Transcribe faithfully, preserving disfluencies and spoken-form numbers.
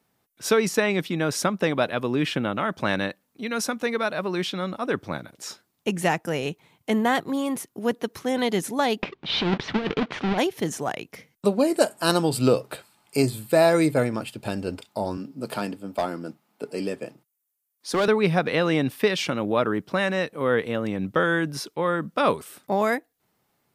So he's saying if you know something about evolution on our planet, you know something about evolution on other planets. Exactly. And that means what the planet is like shapes what its life is like. The way that animals look is very, very much dependent on the kind of environment that they live in. So whether we have alien fish on a watery planet, or alien birds, or both. Or